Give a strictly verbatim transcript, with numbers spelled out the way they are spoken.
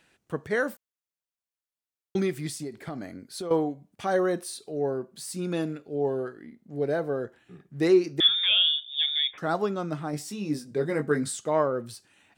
prepare only if you see it coming. So pirates or seamen or whatever, they, they traveling on the high seas, they're going to bring scarves